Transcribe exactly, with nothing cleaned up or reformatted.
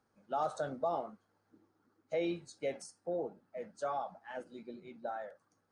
Lost and Bound, Page gets Ford a job as legal aid lawyer.